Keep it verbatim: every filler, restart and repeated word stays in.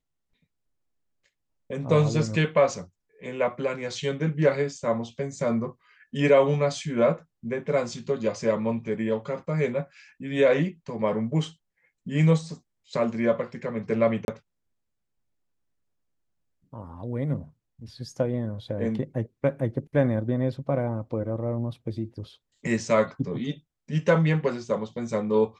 Ah, Entonces, bueno. ¿qué pasa? En la planeación del viaje estamos pensando ir a una ciudad de tránsito, ya sea Montería o Cartagena, y de ahí tomar un bus. Y nos saldría prácticamente en la mitad. Ah, bueno. Eso está bien. O sea, hay que, En, hay, pla- hay que planear bien eso para poder ahorrar unos pesitos. exacto. Y, y también pues estamos pensando